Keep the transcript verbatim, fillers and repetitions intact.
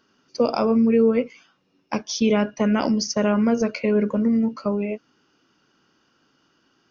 aba muri we, akiratana umusaraba maze akayoborwa n'Umwuka Wera.